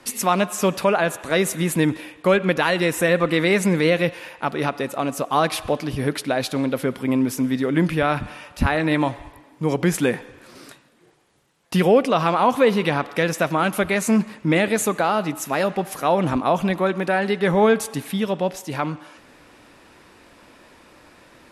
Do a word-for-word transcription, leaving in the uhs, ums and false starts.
Ist zwar nicht so toll als Preis, wie es eine Goldmedaille selber gewesen wäre, aber ihr habt jetzt auch nicht so arg sportliche Höchstleistungen dafür bringen müssen wie die Olympiateilnehmer. Nur ein bisschen. Die Rodler haben auch welche gehabt, gell? Das darf man nicht vergessen. Mehrere sogar. Die Zweierbob-Frauen haben auch eine Goldmedaille geholt. Die Viererbobs, die haben